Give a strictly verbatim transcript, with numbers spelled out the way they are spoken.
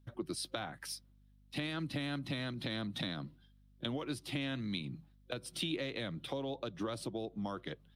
with the SPACs. T A M, T A M, T A M, T A M, T A M. And what does T A M mean? That's T A M, total addressable market.